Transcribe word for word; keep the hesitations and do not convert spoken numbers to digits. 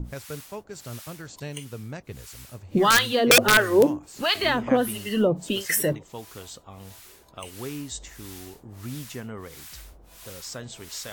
has been focused on understanding the mechanism of hearing. One yellow arrow where they are across the middle of pink cell. Focus on uh, ways to regenerate the sensory cell.